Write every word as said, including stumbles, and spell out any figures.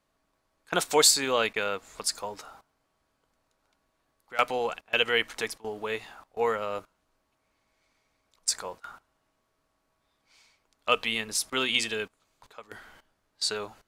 kind of forces you like uh what's it called grapple at a very predictable way, or uh what's it called up B, and it's really easy to cover. So